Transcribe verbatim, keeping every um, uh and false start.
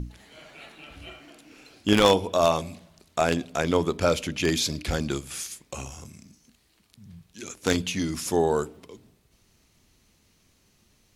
You know, um, I, I know that Pastor Jason kind of um, thanked you for